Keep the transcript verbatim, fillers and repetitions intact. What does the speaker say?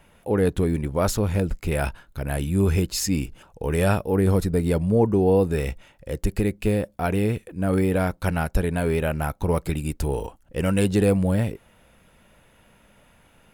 ũretwo Universal Healthcare kana U H C, ũrĩa ũrĩhotithagia mũndũ wothe etĩkĩrĩke arĩ na wĩra kana atarĩ na wĩra na akorwo akĩrigitwo. Ĩno nĩ njĩra ĩmwe